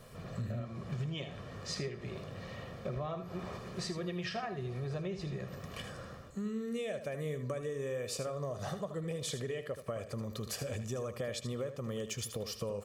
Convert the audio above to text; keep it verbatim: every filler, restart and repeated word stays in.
вне Сербии, вам сегодня мешали? Вы заметили это? Нет, они болели все равно намного меньше греков, поэтому тут дело, конечно, не в этом. И я чувствовал, что